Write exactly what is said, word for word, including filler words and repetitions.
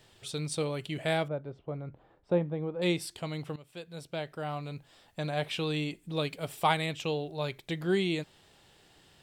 And so like you have that discipline, and same thing with Ace coming from a fitness background and, and actually like a financial like degree. And